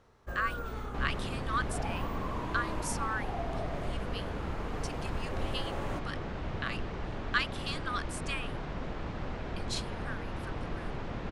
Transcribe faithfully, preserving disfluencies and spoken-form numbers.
I... I cannot stay. I'm sorry, believe me, to give you pain, but I... I cannot stay. And she hurried from the room.